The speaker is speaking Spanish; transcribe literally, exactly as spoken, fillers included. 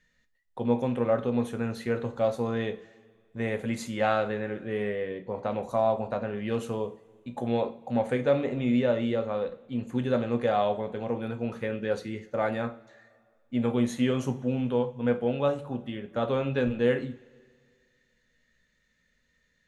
Cómo controlar tu emoción en ciertos casos de, de felicidad, de, ner- de cuando estás enojado, cuando estás nervioso, y cómo, cómo afecta en mi día a día, o sea, influye también lo que hago cuando tengo reuniones con gente así extraña y no coincido en su punto, no me pongo a discutir, trato de entender y